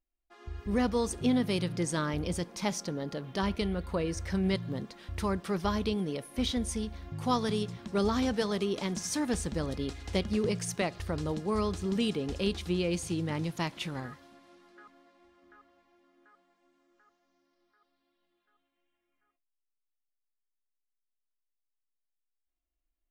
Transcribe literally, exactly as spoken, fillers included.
Rebel's innovative design is a testament of Daikin McQuay's commitment toward providing the efficiency, quality, reliability, and serviceability that you expect from the world's leading H V A C manufacturer.